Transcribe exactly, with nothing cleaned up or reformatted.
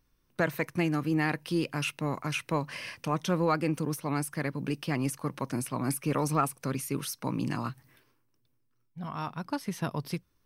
perfektnej novinárky až po, až po tlačovú agentúru Slovenskej republiky a neskôr po ten Slovenský rozhlas, ktorý si už spomínala. No a ako si sa ocitla